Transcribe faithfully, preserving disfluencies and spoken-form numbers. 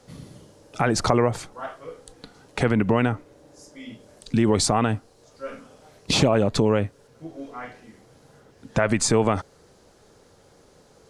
Alex Kolarov. Right foot. Kevin De Bruyne. Speed. Leroy Sané. Strength. Yaya Toure. Football I Q. David Silva.